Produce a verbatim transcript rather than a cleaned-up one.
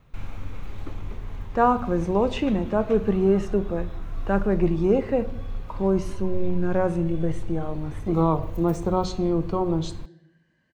takve zločine, takve prijestupe, takve grijehe koji su na razini bestijalnosti. Da, najstrašnije je u tome što